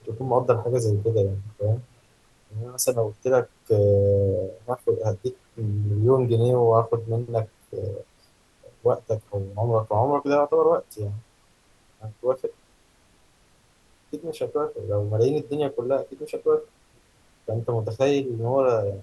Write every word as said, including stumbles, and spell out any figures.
تكون مقدر حاجة زي كده يعني، فاهم؟ يعني أنا مثلا لو قلت لك آه، هاخد هديك مليون جنيه وهاخد منك آه، وقتك أو عمرك، وعمرك ده يعتبر وقت يعني، هتوافق؟ أكيد مش هتوافق. لو ملايين الدنيا كلها أكيد مش هتوافق. فأنت متخيل إن هو